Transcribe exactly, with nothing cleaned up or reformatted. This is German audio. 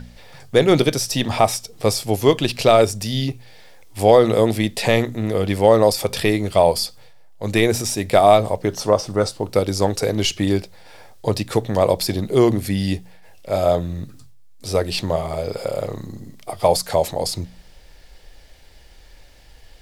Wenn du ein drittes Team hast, was, wo wirklich klar ist, die wollen irgendwie tanken oder die wollen aus Verträgen raus und denen ist es egal, ob jetzt Russell Westbrook da die Saison zu Ende spielt und die gucken mal, ob sie den irgendwie, ähm, sag ich mal, ähm, rauskaufen aus dem